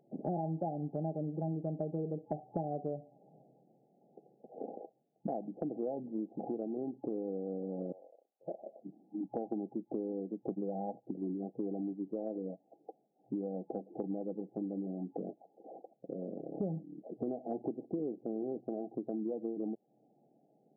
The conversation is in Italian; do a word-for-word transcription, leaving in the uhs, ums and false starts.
era un tempo, no? Con i grandi cantautori del passato. Beh, diciamo che oggi sicuramente eh, un po' come tutte, tutte le arti, quindi anche della musicale, si è trasformata profondamente. Eh, sì. sono, anche perché sono, sono anche cambiate le